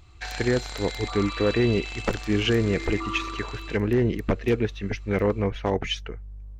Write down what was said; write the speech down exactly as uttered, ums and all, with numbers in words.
средство удовлетворения и продвижения политических устремлений и потребностей международного сообщества.